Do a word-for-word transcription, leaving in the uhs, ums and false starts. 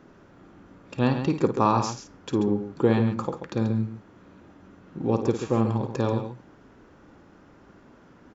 Can I take a bus to Grand Copthorne Waterfront Hotel?